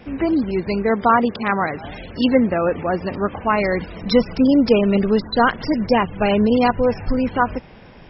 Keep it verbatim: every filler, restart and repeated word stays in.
been using their body cameras, even though it wasn't required. Justine Damond was shot to death by a Minneapolis police officer.